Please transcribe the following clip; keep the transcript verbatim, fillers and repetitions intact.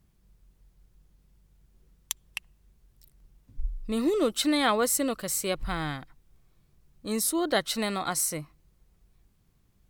Mihunu twene a wasi no kɛseɛ paa. Nsuo da twene no ase.